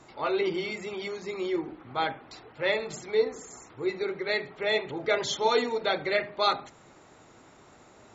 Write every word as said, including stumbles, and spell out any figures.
Only he is using you. But friends means, who is your great friend, who can show you the great path.